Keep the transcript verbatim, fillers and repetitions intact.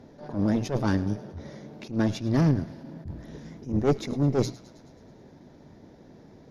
come in Giovanni, che immaginano invece un destino